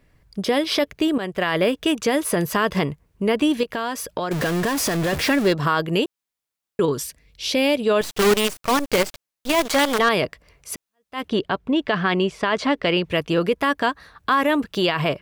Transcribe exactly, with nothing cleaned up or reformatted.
जल शक्ति मंत्रालय के जल संसाधन, नदी विकास और गंगा संरक्षण विभाग ने रोज़ शेयर योर स्टोरीज कॉन्टेस्ट या जल नायक सफलता की अपनी कहानी साझा करें प्रतियोगिता का आरंभ किया है।